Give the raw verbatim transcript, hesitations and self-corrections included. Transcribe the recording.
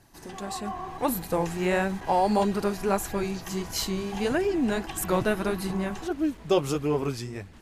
w tym czasie. O zdrowie, o mądrość dla swoich dzieci i wiele innych. Zgodę w rodzinie. Żeby dobrze było w rodzinie.